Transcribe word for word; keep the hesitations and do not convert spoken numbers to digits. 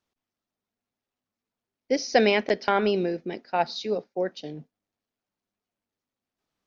This Samantha Tommy movement costs you a fortune.